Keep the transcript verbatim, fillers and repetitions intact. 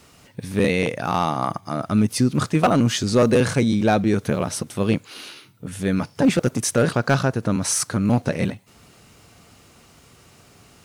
והמציאות מכתיבה לנו שזו הדרך היעילה ביותר לעשות דברים. ומתי שאתה תצטרך לקחת את המסקנות האלה.